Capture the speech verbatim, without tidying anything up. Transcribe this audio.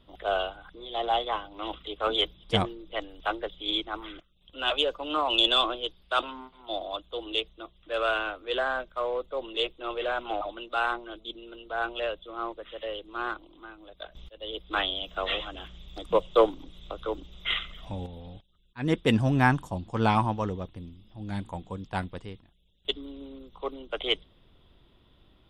ก็มีหลายๆอย่างเนาะที่เขาเฮ็ดเป็นแผ่นสังกะสีทำหน้าเวียกของน้องนี่เนาะเฮ็ดตำหม้อต้มเล็กเนาะแบบว่าเวลาเขาต้มเล็กเนาะเวลาหม้อมันบางเนาะดินมันบางแล้วซุเฮาก็จะได้มากมากแล้วก็จะได้เฮ็ดใหม่ให้เขาหั่นน่ะให้พวกต้มเขาต้มโอ้อันนี้เป็นโรงงานของคนลาวเฮาบ่หรือว่าเป็นโรงงานของคนต่างประเทศเป็นคนประเทศ